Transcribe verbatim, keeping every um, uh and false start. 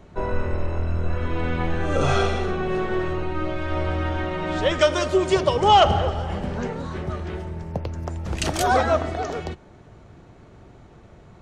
谁敢在租界捣乱？